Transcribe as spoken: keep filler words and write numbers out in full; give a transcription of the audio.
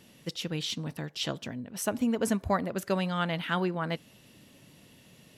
situation with our children. It was something that was important that was going on and how we wanted